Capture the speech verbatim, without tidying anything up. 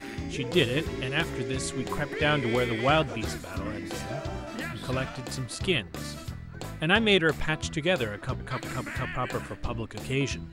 She did it, and after this we crept down to where the wild beast battle had been and collected some skins. And I made her patch together a cup, cup, cup, cup proper for public occasion.